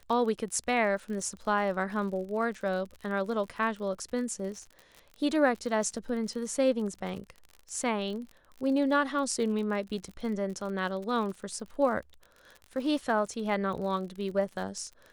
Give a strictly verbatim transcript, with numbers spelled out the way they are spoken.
all we could spare from the supply of our humble wardrobe and our little casual expenses, he directed us to put into the savings bank, saying we knew not how soon we might be dependent on that alone for support, for he felt he had not long to be with us,